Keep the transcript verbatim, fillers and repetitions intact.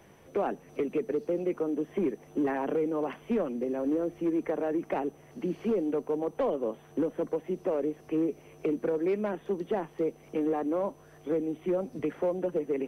actual, el que pretende conducir la renovación de la Unión Cívica Radical, diciendo, como todos los opositores, que el problema subyace en la no remisión de fondos desde el